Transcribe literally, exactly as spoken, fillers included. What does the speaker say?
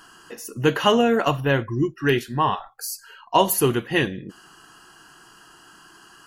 The color of their group rate marks also depends